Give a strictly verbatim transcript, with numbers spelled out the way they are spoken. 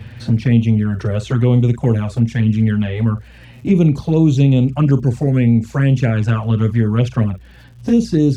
and changing your address, or going to the courthouse and changing your name, or even closing an underperforming franchise outlet of your restaurant. This is